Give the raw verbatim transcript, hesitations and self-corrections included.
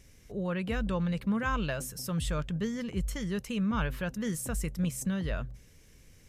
åriga Dominic Morales som kört bil i tio timmar för att visa sitt missnöje.